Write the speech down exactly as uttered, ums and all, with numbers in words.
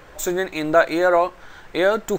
oxygen in the air or air to